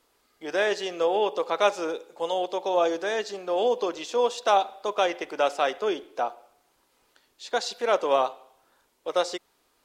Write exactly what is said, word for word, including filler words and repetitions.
ユダヤ人の王と書かず、この男はユダヤ人の王と自称したと書いてくださいと言った。しかしピラトは、私